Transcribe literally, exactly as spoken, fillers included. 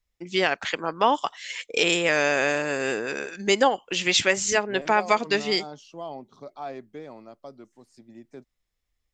une vie après ma mort. Et euh, mais non, je vais choisir ne Mais pas là, avoir de on a vie. un choix entre A et B, on n'a pas de possibilité.